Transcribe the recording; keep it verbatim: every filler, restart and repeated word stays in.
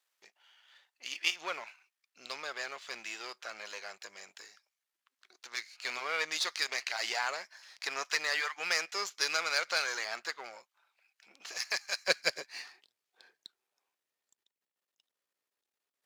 Y y bueno, no me habían ofendido tan elegantemente. Que no me habían dicho que me callara, que no tenía yo argumentos de una manera tan elegante como